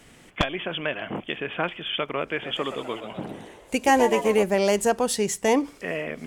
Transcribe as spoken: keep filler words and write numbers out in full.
Καλή σας μέρα και σε εσάς και στους ακροατές σας όλο τον κόσμο. Τι κάνετε κύριε Βελέτζα, πώς είστε? Ε,